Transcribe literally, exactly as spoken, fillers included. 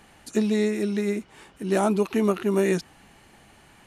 اللي اللي اللي عنده قيمة قيمة